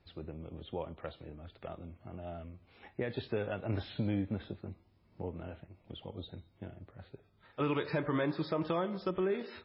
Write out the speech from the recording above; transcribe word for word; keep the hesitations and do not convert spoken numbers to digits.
with them was what impressed me the most about them, and um, yeah, just uh, and the smoothness of them more than anything was what was you know impressive. A little bit temperamental sometimes, I believe.